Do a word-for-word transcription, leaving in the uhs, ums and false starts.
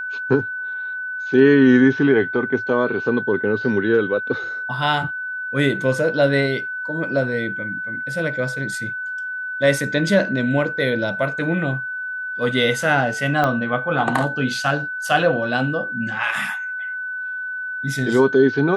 Sí, y dice el director que estaba rezando porque no se muriera el vato. Ajá. Oye, pues la de, ¿cómo? La de, pam, pam, esa es la que va a salir, sí. La de sentencia de muerte, la parte uno. Oye, esa escena donde va con la moto y sal- sale volando, nah. Y Dices, luego te dice, no,